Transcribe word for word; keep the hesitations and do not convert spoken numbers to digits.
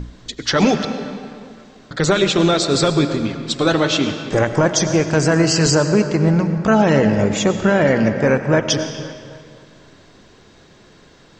Чаму оказались у нас забытыми, спадар Василий? Перакладчики оказались забытыми, ну правильно, все правильно, перакладчик.